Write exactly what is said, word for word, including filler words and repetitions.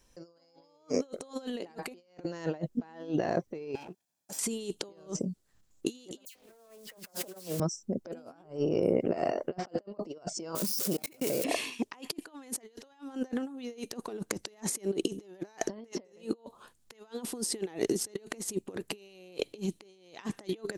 Todo, todo le, la que... pierna, la espalda, sí. Sí, todo. Sí. Y, y lo mismo, pero ay, la, la falta de motivación. Hay que comenzar. Yo te voy a mandar unos videitos con los que estoy haciendo y de verdad te, te digo, te van a funcionar. En serio que sí, porque este, hasta yo que